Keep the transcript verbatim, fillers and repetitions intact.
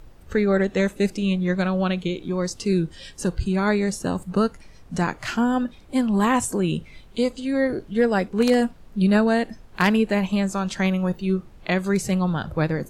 pre-ordered their fifty and you're going to want to get yours too. So P R yourself book dot com. And lastly, if you're, you're like, Leah, you know what? I need that hands-on training with you every single month, whether it's